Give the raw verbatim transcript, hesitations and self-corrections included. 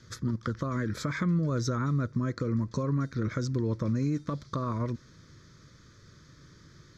من قطاع الفحم وزعامة مايكل ماكورماك للحزب الوطني تبقى عرض